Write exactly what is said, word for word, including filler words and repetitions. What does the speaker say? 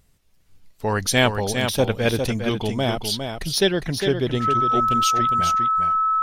For example, For example instead of editing, instead of editing Google, Maps, Google Maps, consider contributing, contributing to OpenStreetMap.